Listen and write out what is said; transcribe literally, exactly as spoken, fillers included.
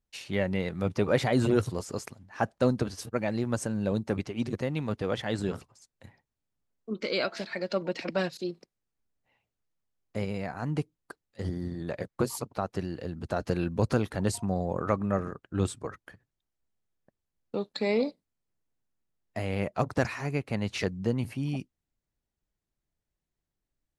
يعني ما بتبقاش عايزه يخلص اصلا، حتى وانت بتتفرج عليه مثلا لو انت بتعيده تاني ما بتبقاش عايزه يخلص. انت ايه اكتر حاجة طب بتحبها فيه؟ آه عندك ال- القصة بتاعت ال... ال- بتاعت البطل كان اسمه راجنر لوسبورg. اوكي. آه اكتر حاجة كانت شداني فيه